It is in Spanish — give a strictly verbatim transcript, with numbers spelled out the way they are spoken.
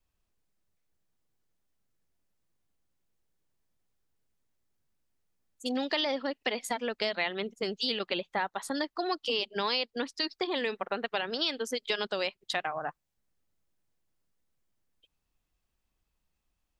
Si nunca le dejó expresar lo que realmente sentí, lo que le estaba pasando, es como que no, e- no estuviste en lo importante para mí, entonces yo no te voy a escuchar ahora.